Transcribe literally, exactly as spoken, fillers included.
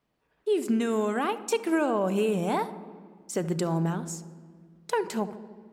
"You've no right to crow here," said the Dormouse. "Don't talk